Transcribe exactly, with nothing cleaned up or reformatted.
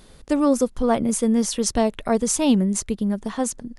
The rules of politeness in this respect are the same in speaking of the husband.